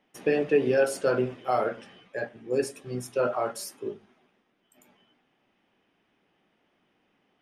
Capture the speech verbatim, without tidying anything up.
He spent a year studying art at Westminster Art School.